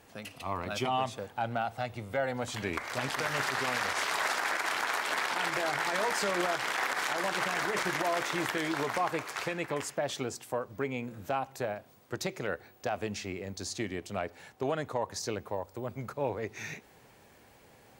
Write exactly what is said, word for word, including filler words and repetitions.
Thank you. All right, John and Matt, thank you very much indeed. Thanks very much for joining us. And uh, I also uh, I want to thank Richard Walsh. He's the robotic clinical specialist for bringing that uh, particular Da Vinci into studio tonight. The one in Cork is still in Cork. The one in Galway